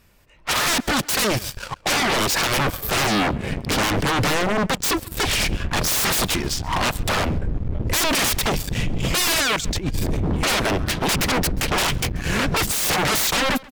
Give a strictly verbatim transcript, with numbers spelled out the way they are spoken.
Happy teeth always have fun, tramping down bits of fish and sausages half done. English teeth, hero's teeth, hear them click and clack, the silver sound of